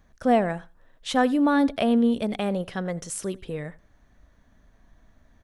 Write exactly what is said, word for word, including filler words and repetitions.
Clara, shall you mind Amy and Annie coming to sleep here?